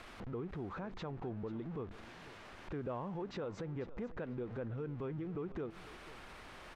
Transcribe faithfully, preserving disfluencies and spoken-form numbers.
đối thủ khác trong cùng một lĩnh vực. Từ đó hỗ trợ doanh nghiệp tiếp cận được gần hơn với những đối tượng